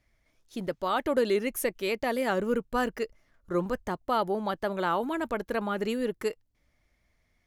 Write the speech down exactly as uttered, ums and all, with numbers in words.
இந்த பாட்டோட லிரிக்ஸ கேட்டாலே அருவருப்பா இருக்கு. ரொம்ப தப்பாவும் மத்தவங்கள அவமானப்படுத்துற மாதிரியும் இருக்கு.